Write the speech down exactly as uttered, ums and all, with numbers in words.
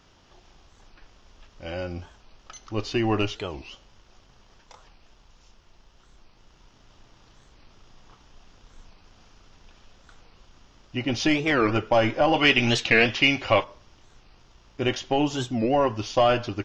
And let's see where this goes. You can see here that by elevating this canteen cup, it exposes more of the sides of the